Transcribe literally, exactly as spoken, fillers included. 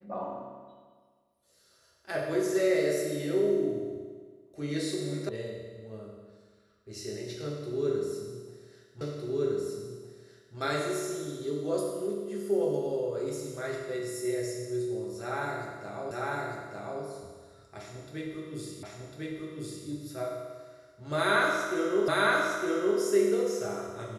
bom. É, pois é, assim, eu conheço muita, é, uma excelente cantora, assim, cantora, assim, mas assim, eu gosto muito de forró, esse mais de pé de serra, assim, Luiz Gonzaga e tal, e tal, acho muito bem produzido, acho muito bem produzido, sabe? Mas eu não, mas eu não sei dançar.